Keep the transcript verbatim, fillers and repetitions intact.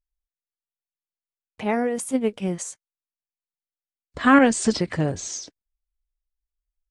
Parasiticus. Parasiticus.